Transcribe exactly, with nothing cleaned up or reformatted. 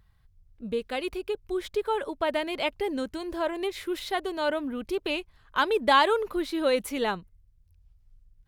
Bakery থেকে পুষ্টিকর উপাদানের একটা নতুন ধরনের সুস্বাদু নরম রুটি পেয়ে আমি দারুণ খুশি হয়েছিলাম।